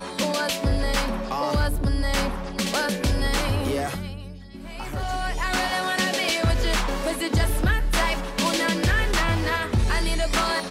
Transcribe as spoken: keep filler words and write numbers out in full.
What's my name? Uh, What's my name? What's my name? Yeah. I, Boy, I really wanna be with you, 'cause you're just my type. Oh, nah, nah, nah, nah. I need a boy.